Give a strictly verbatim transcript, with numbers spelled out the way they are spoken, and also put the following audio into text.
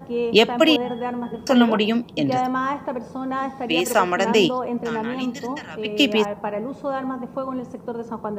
எப்படி சொல்ல முடியும் என்று பேச அமர்ந்தே நான் அணிந்திருந்த ரவிக்கை பேச